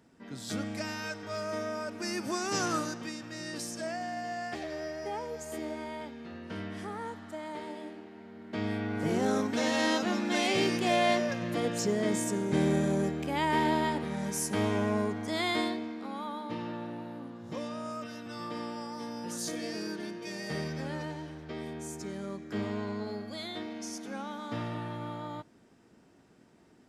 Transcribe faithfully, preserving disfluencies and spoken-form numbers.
'Cause look at what we would be missing. They said, I bet they'll never make it, but just look at us holding on, holding on, we're still together, still going strong.